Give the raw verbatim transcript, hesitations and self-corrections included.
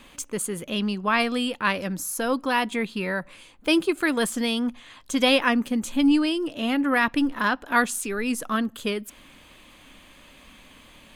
This is Amy Wiley. I am so glad you're here. Thank you for listening. Today I'm continuing and wrapping up our series on kids.